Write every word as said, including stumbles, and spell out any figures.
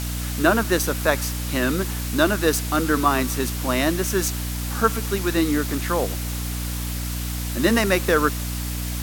None of this affects him. None of this undermines his plan. This is perfectly within your control. And then they make their